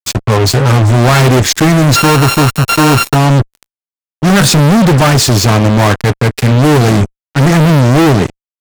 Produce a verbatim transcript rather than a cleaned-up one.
suppose, a variety of streaming services to choose from. We have some new devices on the market that can really, I mean, I mean really,